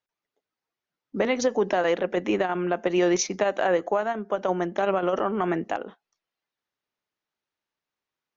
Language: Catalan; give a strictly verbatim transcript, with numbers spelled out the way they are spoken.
Ben executada i repetida amb la periodicitat adequada en pot augmentar el valor ornamental.